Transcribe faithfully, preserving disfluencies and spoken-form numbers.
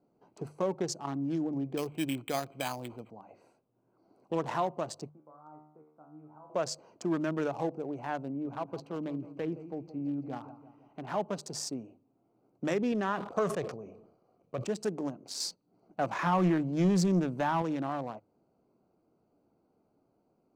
to focus on you when we go through these dark valleys of life. Lord, help us to keep our eyes fixed on you. Help us to remember the hope that we have in you. Help us to remain faithful to you, God. And help us to see, maybe not perfectly, but just a glimpse of how you're using the valley in our life